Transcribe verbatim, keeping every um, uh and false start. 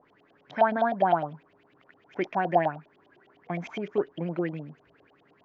Kway Teow, Kway Teow, and seafood linguine.